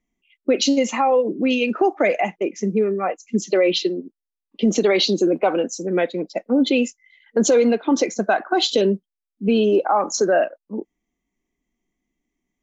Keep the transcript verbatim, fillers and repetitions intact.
which is how we incorporate ethics and human rights consideration, considerations in the governance of emerging technologies. And so in the context of that question, the answer that